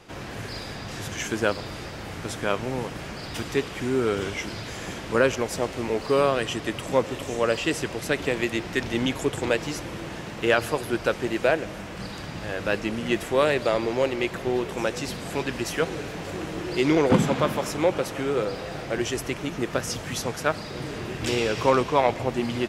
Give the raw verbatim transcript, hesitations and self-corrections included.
que ce que je faisais avant. Parce qu'avant, peut-être que euh, je, voilà, je lançais un peu mon corps et j'étais trop, un peu trop relâché. C'est pour ça qu'il y avait peut-être des micro-traumatismes. Et à force de taper les balles, euh, bah, des milliers de fois, et bah, à un moment, les micro-traumatismes font des blessures. Et nous, on ne le ressent pas forcément parce que euh, bah, le geste technique n'est pas si puissant que ça. Mais euh, quand le corps en prend des milliers